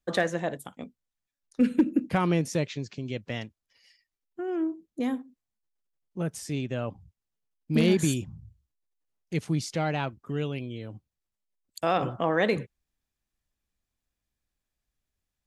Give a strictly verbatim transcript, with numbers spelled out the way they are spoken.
apologize ahead of time. Comment sections can get bent. Mm, yeah. Let's see, though. Maybe yes. if we start out grilling you. Oh, already.